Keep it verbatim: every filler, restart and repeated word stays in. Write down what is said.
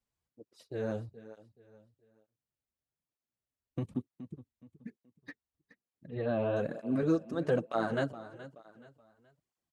अच्छा। यार मेरे को तुम्हें तड़पाना था।